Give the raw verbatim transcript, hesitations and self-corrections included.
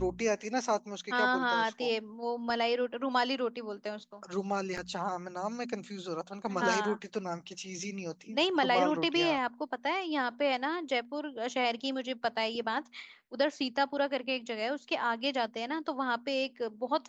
रोटी आती है ना साथ में उसके, क्या हाँ बोलते हैं हाँ आती उसको? है, वो मलाई रोटी, रुमाली रोटी बोलते हैं उसको। रुमाली, अच्छा हाँ, मैं नाम में कंफ्यूज हो रहा था, उनका मलाई हाँ, रोटी तो नाम की चीज ही नहीं होती, नहीं तो मलाई बाल रोटी भी रोटी है, हाँ। आपको पता है यहाँ पे है ना, जयपुर शहर की मुझे पता है ये बात। उधर सीतापुरा करके एक जगह है, उसके आगे जाते हैं ना तो वहां पे एक बहुत